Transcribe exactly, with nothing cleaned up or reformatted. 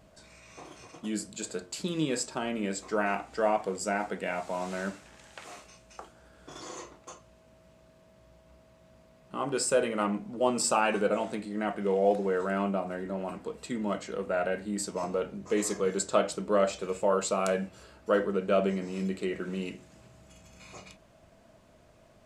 use just a teeniest, tiniest drop, drop of Zap-A-Gap on there. I'm just setting it on one side of it. I don't think you're going to have to go all the way around on there. You don't want to put too much of that adhesive on, but basically just touch the brush to the far side, right where the dubbing and the indicator meet.